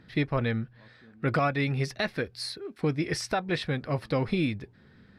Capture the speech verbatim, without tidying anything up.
upon him regarding his efforts for the establishment of Tawheed